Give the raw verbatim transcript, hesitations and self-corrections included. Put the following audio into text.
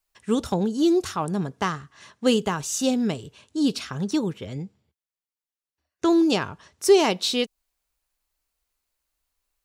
如同樱桃那么大，味道鲜美，异常诱人。冬鸟最爱吃